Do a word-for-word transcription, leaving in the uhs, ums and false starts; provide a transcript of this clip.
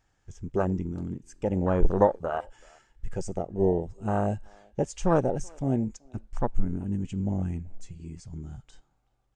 and blending them, and it's getting away with a lot there because of that wall. Uh, let's try that. Let's find a proper an image of mine to use on that.